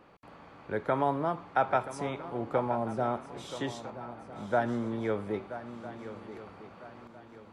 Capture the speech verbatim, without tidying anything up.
Le commandement appartient au commandant Shishvaniovitch.